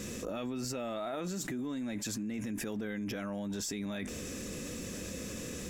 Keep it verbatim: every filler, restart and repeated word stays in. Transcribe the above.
I was uh, I was just Googling like just Nathan Fielder in general and just seeing like